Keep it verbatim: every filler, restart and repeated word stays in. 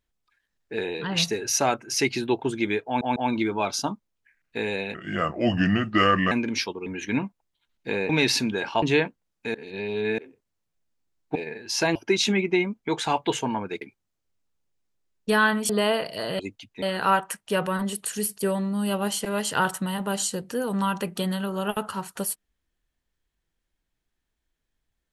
Ee, Evet. işte saat sekiz dokuz gibi on on gibi varsam e, Yani o günü değerlen değerlendirmiş olurum günün. E, bu mevsimde hafta e, e, e, sen hafta içi mi gideyim yoksa hafta sonuna mı gideyim? Yani şöyle Gittim. e, artık yabancı turist yoğunluğu yavaş yavaş artmaya başladı. Onlar da genel olarak hafta